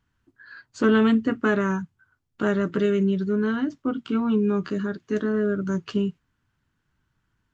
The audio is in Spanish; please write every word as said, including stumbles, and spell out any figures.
solamente para, para prevenir de una vez, porque, uy, no, qué jartera de verdad que